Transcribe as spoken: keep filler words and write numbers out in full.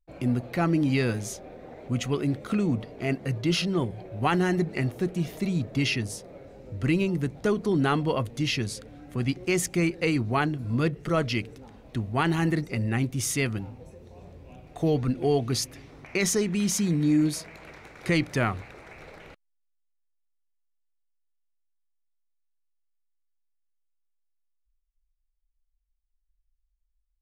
in the coming years, which will include an additional one hundred thirty-three dishes, bringing the total number of dishes for the S K A one mid project to one hundred ninety-seven. Corbin August, S A B C News, Cape Town.